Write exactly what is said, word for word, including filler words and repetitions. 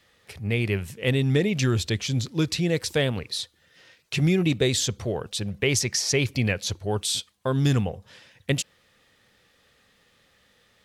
Native, and in many jurisdictions, Latinx families. Community-based supports and basic safety net supports are minimal. And